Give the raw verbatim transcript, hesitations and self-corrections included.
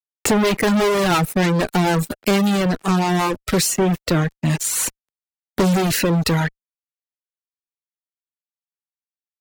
to make a holy offering of any and all perceived darkness, belief in darkness.